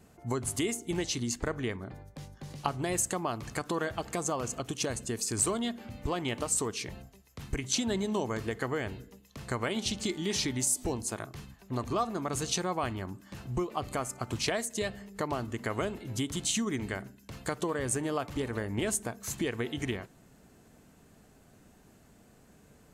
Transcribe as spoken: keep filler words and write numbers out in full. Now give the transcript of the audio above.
Вот здесь и начались проблемы. Одна из команд, которая отказалась от участия в сезоне – Планета Сочи. Причина не новая для КВН. КВНщики лишились спонсора. Но главным разочарованием был отказ от участия команды КВН «Дети Тьюринга», которая заняла первое место в первой игре.